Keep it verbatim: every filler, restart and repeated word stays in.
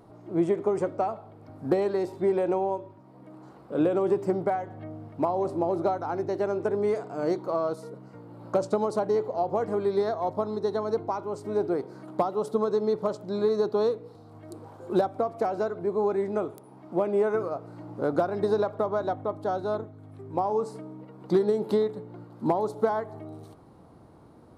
Visit करू शकता. Del, H P, Lenovo लेनोवोचे ThinkPad, Mouse, Mouse guard आणि त्याच्यानंतर मी एक कस्टमरसाठी एक ऑफर ठेवलेली आहे. ऑफर मी त्याच्यामध्ये पाच वस्तू देतो आहे. पाच वस्तूमध्ये मी फर्स्ट दिलेली देतो आहे लॅपटॉप चार्जर बिगो ओरिजिनल वन इयर गॅरंटीचं लॅपटॉप आहे. Laptop charger, Mouse, cleaning kit, Mouse pad,